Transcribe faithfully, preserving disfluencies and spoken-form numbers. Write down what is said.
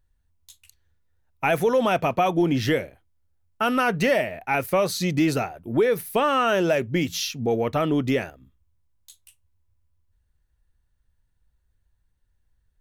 I follow my papa go Niger, and na there I first see desert wey fine like beach but water no dey am.